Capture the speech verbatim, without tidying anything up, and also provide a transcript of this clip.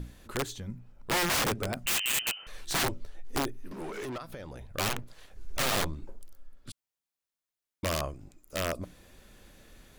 Christian, but I get that. So, in, in my family, right? Um, um, uh,